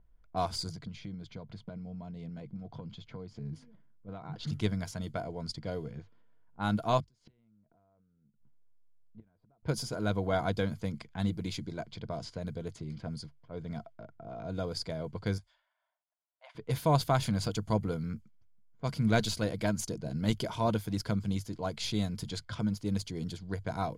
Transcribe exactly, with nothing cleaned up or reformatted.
us as the consumer's job to spend more money and make more conscious choices without actually giving us any better ones to go with. And after seeing, um, you know, so that puts us at a level where I don't think anybody should be lectured about sustainability in terms of clothing at a, a lower scale, because if, if fast fashion is such a problem, fucking legislate against it then. Make it harder for these companies to, like Shein, to just come into the industry and just rip it out.